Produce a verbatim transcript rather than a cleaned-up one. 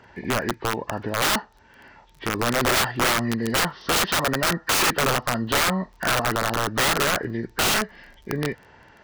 yaitu adalah jawabannya adalah yang ini ya. V sama dengan T itu adalah panjang, L adalah lebar ya, ini T, ini